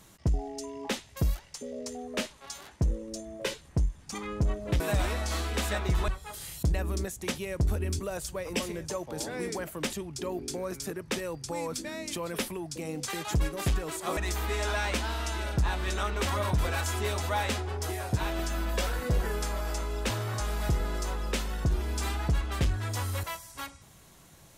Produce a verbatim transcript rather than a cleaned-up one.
Never missed a year, putting blood, sweat, and among the dopest. We went from two dope boys to the billboards. Jordan flu game, bitch, we gon' still score. What it feel like? I've been on the road, but I still write.